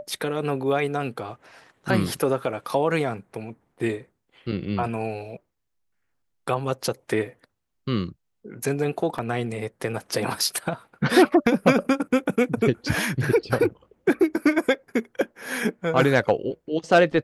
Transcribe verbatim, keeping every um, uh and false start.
力の具合なんか、対うん。人だから変わるやんと思って、うん。うあん。の、頑張っちゃって、うん。全然効果ないねってなっちゃいました。めっちゃ、めっちゃ。あれなんか、お押されて